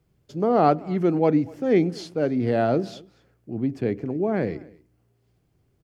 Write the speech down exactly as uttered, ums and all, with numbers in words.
If not, even what he thinks that he has will be taken away.